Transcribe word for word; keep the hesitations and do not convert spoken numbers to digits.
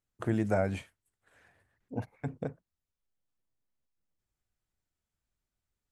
Tranquilidade.